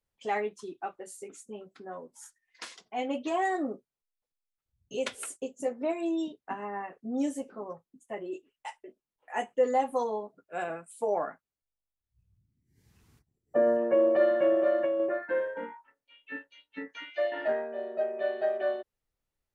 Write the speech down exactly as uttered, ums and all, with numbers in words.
clarity of the sixteenth notes. And again, it's it's a very uh, musical study at the level uh, four.